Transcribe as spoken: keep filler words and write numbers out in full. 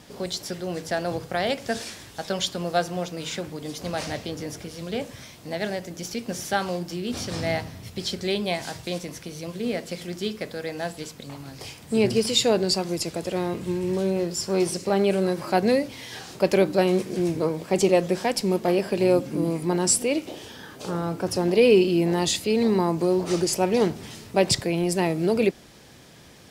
Хочется думать о новых проектах, о том, что мы, возможно, еще будем снимать на Пензенской земле. И, наверное, это действительно самое удивительное впечатление от Пензенской земли и от тех людей, которые нас здесь принимали. Нет, есть еще одно событие, которое мы свой запланированный выходной, в который плани... хотели отдыхать, мы поехали в монастырь к отцу Андрею, и наш фильм был благословлен. Батюшка, я не знаю, много ли